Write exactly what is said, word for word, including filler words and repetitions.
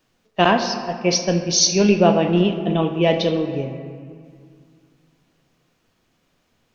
Cas aquesta ambició li va venir en el viatge a l'Orient.